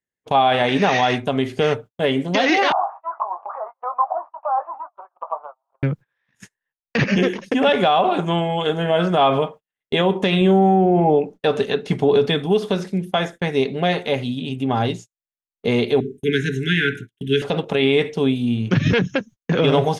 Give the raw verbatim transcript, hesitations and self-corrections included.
Pai, aí não, aí também fica. Aí não E vai aí é ganhar. ridículo, porque aí eu não consigo parar de rir do que eu tô fazendo. Que, que legal, eu não, eu não imaginava. Eu tenho. Eu, te- eu, tipo, eu tenho duas coisas que me fazem perder. Uma é, é rir demais. É, eu começo a desmaiar, tipo, tudo vai ficando preto e, e eu não Aham. consigo